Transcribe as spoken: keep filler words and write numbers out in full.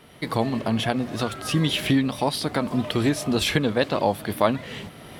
gekommen und anscheinend ist auch ziemlich vielen Rostockern und Touristen das schöne Wetter aufgefallen.